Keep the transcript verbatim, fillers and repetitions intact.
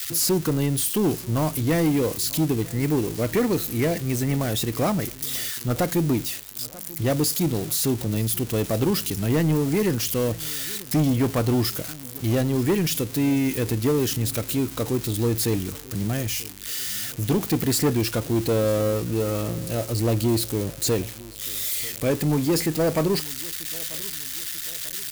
ссылка на инсту, но я ее скидывать не буду. Во-первых, я не занимаюсь рекламой, но так и быть. Я бы скинул ссылку на инсту твоей подружки, но я не уверен, что ты ее подружка. И я не уверен, что ты это делаешь не с каких, какой-то злой целью, понимаешь? Вдруг ты преследуешь какую-то э, злодейскую цель. Поэтому, если твоя подружка...